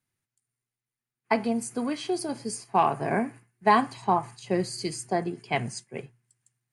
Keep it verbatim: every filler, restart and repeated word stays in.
Against the wishes of his father, Van't Hoff chose to study chemistry.